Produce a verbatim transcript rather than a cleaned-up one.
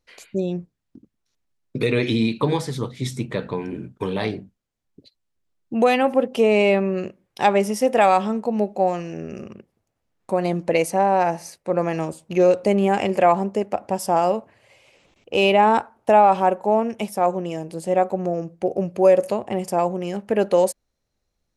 Sí. Pero, ¿y cómo haces logística con online? Bueno, porque mm, a veces se trabajan como con, con empresas, por lo menos yo tenía el trabajo antepasado, era trabajar con Estados Unidos, entonces era como un, pu- un puerto en Estados Unidos, pero todo